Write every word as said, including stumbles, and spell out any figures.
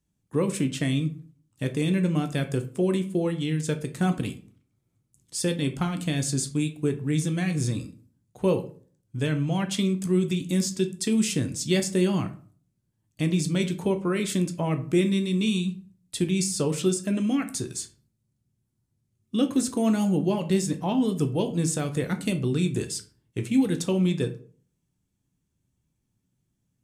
grocery chain at the end of the month after forty-four years at the company, said in a podcast this week with Reason Magazine, quote, "They're marching through the institutions." Yes, they are. And these major corporations are bending the knee to these socialists and the Marxists. Look what's going on with Walt Disney. All of the wokeness out there. I can't believe this. If you would have told me that